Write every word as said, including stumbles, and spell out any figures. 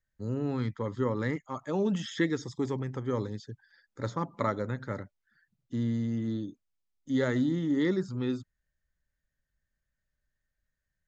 muito a violência. É onde chega essas coisas, aumenta a violência. Parece uma praga, né, cara? E, e aí eles mesmos.